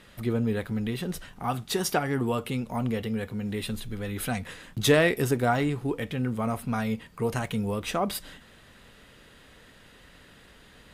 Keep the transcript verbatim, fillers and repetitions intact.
given me recommendations. I've just started working on getting recommendations, to be very frank. Jay is a guy who attended one of my growth hacking workshops.